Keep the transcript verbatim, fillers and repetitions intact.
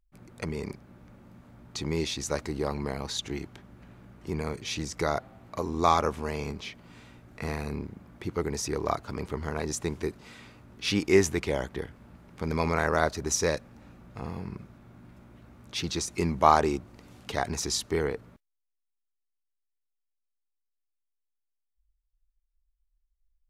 I mean, to me, she's like a young Meryl Streep. You know, she's got a lot of range, and people are going to see a lot coming from her. And I just think that she is the character. From the moment I arrived to the set, um, she just embodied Katniss's spirit.